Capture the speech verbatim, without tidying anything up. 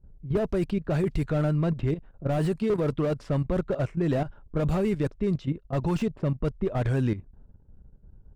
यापैकी काही ठिकाणांमध्ये राजकीय वर्तुळात संपर्क असलेल्या प्रभावी व्यक्तींची अघोषित संपत्ती आढळली.